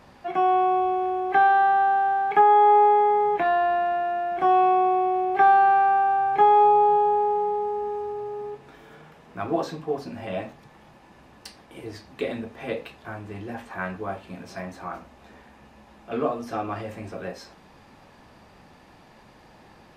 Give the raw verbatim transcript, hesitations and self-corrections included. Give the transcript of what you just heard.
Now what's important here is getting the pick and the left hand working at the same time. A lot of the time I hear things like this.